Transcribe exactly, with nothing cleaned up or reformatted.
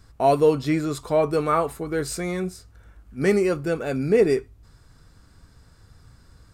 Although Jesus called them out for their sins, many of them admitted